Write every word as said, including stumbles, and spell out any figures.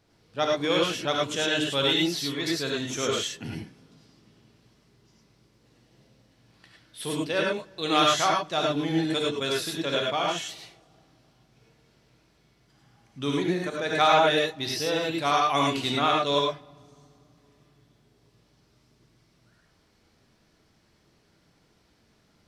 Jacob Josh, Jacob Challenge părinți, iubiți credincioși. Suntem în a șaptea duminică după Sfintele Paști, duminică pe care Biserica a închinat-o